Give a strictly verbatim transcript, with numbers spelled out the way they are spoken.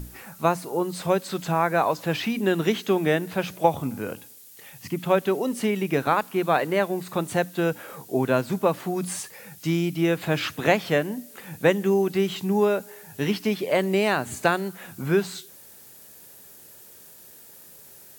was uns heutzutage aus verschiedenen Richtungen versprochen wird. Es gibt heute unzählige Ratgeber, Ernährungskonzepte oder Superfoods, die dir versprechen, wenn du dich nur richtig ernährst, dann wirst